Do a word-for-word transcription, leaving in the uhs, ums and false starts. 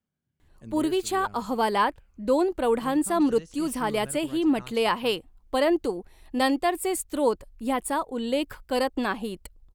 पूर्वीच्या अहवालात दोन प्रौढांचा मृत्यू झाल्याचेही म्हटले आहे, परंतु नंतरचे स्त्रोत ह्याचा उल्लेख करत नाहीत.